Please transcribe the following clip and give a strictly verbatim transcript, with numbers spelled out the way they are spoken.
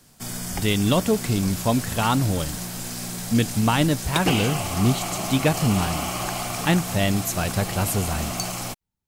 Den Lotto King vom Kran holen. Mit meine Perle nicht die Gattin meinen. Ein Fan zweiter Klasse sein.